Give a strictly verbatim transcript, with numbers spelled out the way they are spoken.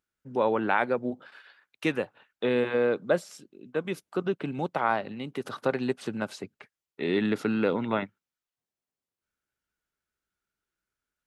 أو اللي عجبه كده. آآ بس ده بيفقدِك المتعة إن أنتِ تختاري اللبس بنفسِك اللي في الأونلاين.